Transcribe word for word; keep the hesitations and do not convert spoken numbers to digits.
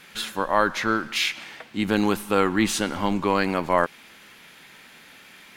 for our church, even with the recent homegoing of our